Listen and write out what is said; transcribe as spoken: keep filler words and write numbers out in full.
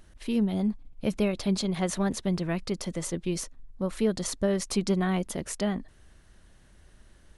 Few men, if their attention has once been directed to this abuse, will feel disposed to deny its extent.